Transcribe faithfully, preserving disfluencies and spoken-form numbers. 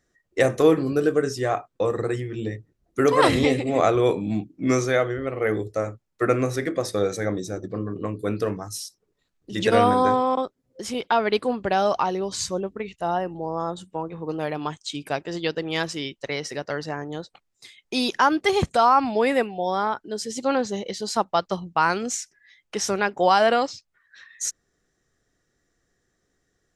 Y a todo el mundo le parecía horrible. Pero para mí es como algo, mm, no sé, a mí me re gusta. Pero no sé qué pasó de esa camisa, tipo, no, no encuentro más, literalmente. Yo sí habré comprado algo solo porque estaba de moda, supongo que fue cuando era más chica, que sé yo, tenía así trece catorce años. Y antes estaba muy de moda, no sé si conoces esos zapatos Vans que son a cuadros.